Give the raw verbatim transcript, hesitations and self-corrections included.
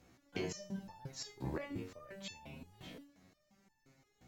Is Mars ready for a change?